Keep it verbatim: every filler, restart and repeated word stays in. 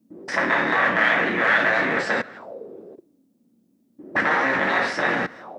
صلى الله عليه وعلى آله وسلم.